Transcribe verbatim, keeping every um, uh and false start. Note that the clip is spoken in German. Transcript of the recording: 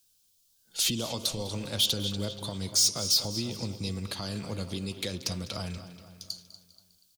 Viele Autoren erstellen Webcomics als Hobby und nehmen kein oder wenig Geld damit ein.